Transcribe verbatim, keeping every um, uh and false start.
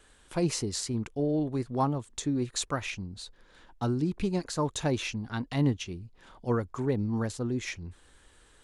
Faces seemed all with one of two expressions, a leaping exultation and energy or a grim resolution.